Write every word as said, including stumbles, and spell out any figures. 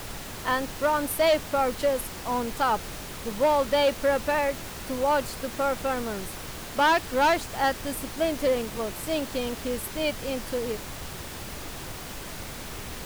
and from safe perches on top. The whole day prepared to watch the performance. Bart rushed at the splintering wood, sinking his teeth into it.